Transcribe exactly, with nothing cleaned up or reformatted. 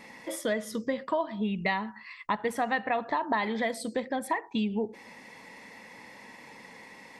A pessoa é super corrida, a pessoa vai para o trabalho, já é super cansativo.